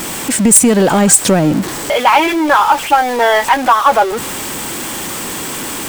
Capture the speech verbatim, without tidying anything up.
كيف بيصير الاي سترين؟ العين اصلا عندها عضل